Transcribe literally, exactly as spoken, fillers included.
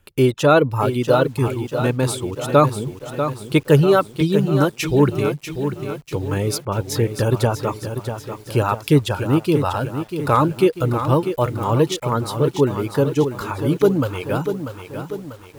HR भागीदार के रूप में मैं सोचता हूँ कि कहीं आप टीम न छोड़ दें, तो मैं इस बात से डर जाता हूँ कि आपके जाने के बाद काम के अनुभव और नॉलेज ट्रांसफर को लेकर जो खालीपन बनेगा,